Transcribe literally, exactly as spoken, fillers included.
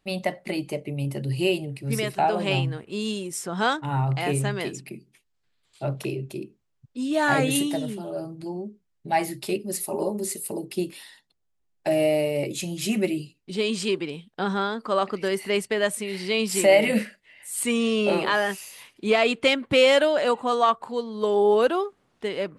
Pimenta preta é a pimenta do reino que você Pimenta do fala ou não? reino. Isso, hã? Ah, ok, Essa ok, mesmo. ok. Ok, ok. E Aí você estava aí, falando. Mas o que que você falou? Você falou que é, gengibre? gengibre. Aham, coloco dois, três pedacinhos de gengibre. Sério? Sim. Oh, a- E aí, tempero, eu coloco louro, te- é,